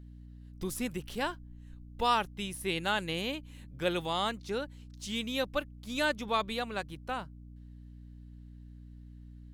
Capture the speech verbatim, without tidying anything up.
तुसें दिक्खेआ भारती सैना ने गलवान च चीनियें पर कि'यां जवाबी हमला कीता?